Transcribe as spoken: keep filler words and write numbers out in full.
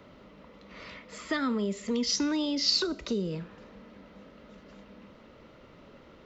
Самые смешные шутки.